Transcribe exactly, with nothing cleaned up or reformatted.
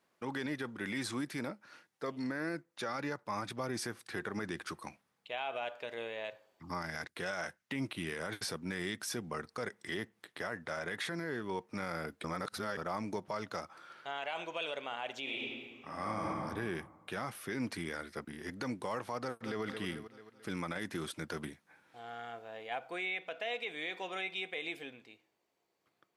मानोगे नहीं, जब रिलीज हुई थी ना तब मैं चार या पांच बार इसे थिएटर में देख चुका हूँ। क्या बात कर रहे हो यार। हाँ यार, क्या एक्टिंग की है यार सबने, एक से बढ़कर एक। क्या डायरेक्शन है वो अपना क्या नाम है, राम गोपाल का। हाँ, राम गोपाल वर्मा, आरजीवी। हाँ, अरे क्या फिल्म थी यार तभी, एकदम गॉडफादर लेवल की फिल्म बनाई थी उसने तभी। हाँ भाई, आपको ये पता है कि विवेक ओबरॉय की ये पहली फिल्म थी?